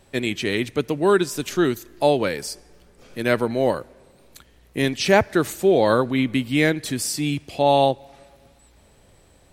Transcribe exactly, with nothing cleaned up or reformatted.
in each age, but the word is the truth always and evermore. In chapter four, we began to see Paul